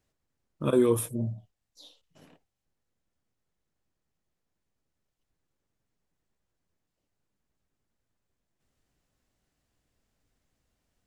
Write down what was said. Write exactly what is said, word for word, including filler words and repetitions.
ايوه فهمت.